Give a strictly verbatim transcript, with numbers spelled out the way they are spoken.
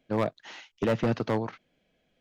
اللي هو يلاقي فيها تطور،